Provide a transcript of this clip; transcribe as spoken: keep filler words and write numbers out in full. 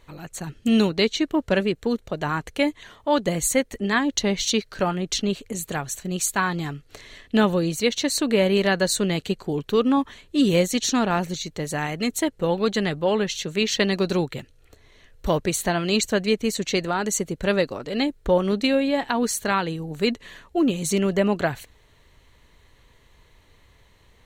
nudeći po prvi put podatke o deset najčešćih kroničnih zdravstvenih stanja. Novo izvješće sugerira da su neki kulturno i jezično različite zajednice pogođene bolešću više nego druge. Popis stanovništva dvije tisuće dvadeset prve. godine ponudio je Australiji uvid u njezinu demografiju.